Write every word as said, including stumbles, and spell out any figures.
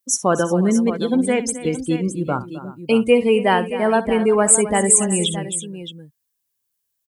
Herausforderungen mit ihrem Selbstbild gegenüber. Enterrada, ela aprendeu a aceitar a si mesma.